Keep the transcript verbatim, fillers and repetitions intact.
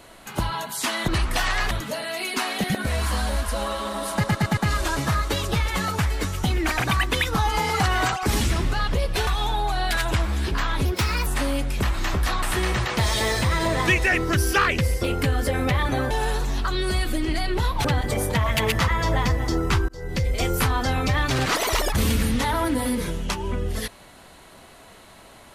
D J Precise. It goes around the world. I'm living in my world, just la la la la. It's all around the world. Maybe now and then.